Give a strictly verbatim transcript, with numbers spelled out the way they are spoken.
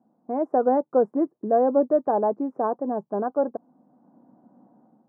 हें सगळें कसलीच लयबद्ध तालाची साथ नासतना करता.